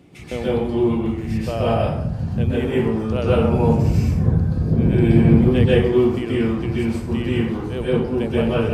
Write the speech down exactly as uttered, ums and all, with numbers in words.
É um clube que está a nível de Trás-os-Montes, onde é que é o clube de tiro desportivo, é o clube que tem mais